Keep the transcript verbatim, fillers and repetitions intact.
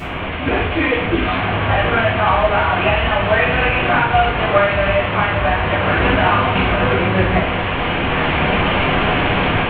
That's what it's all about. You gotta know where you're gonna get combos and where you're gonna find the best difference.